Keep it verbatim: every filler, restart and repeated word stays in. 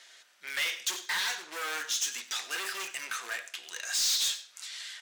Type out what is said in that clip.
make, to add words to the politically incorrect list.